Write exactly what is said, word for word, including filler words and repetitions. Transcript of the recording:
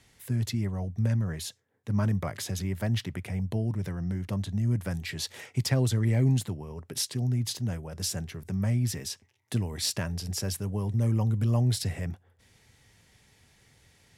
thirty-year-old memories. The man in black says he eventually became bored with her and moved on to new adventures. He tells her he owns the world, but still needs to know where the centre of the maze is. Dolores stands and says the world no longer belongs to him.